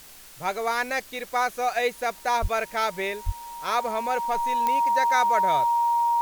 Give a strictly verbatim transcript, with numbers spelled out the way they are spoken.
भगवानक कृपासँ एहि सप्ताह बरखा भेल, आब हमर फसिल नीक जकाँ बढ़त।